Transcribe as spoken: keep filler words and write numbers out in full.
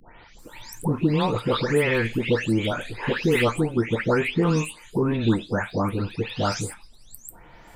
Continuò la sua carriera recitativa e faceva pubbliche apparizioni con il Duca quando necessario.